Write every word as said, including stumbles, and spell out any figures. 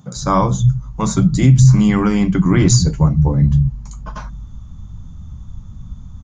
South also dips nearly into Greece at one point.